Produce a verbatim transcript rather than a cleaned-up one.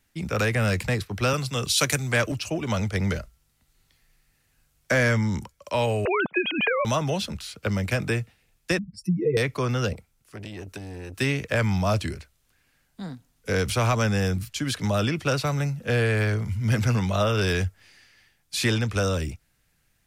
fint, og der ikke er noget knas på pladen og sådan noget, så kan den være utrolig mange penge værd. Øhm, og det er meget morsomt, at man kan det. Den sti er jeg ikke gået ned af, fordi at, øh, det er meget dyrt. Mm. Øh, så har man øh, typisk en meget lille pladesamling, øh, men med nogle meget øh, sjældne plader i.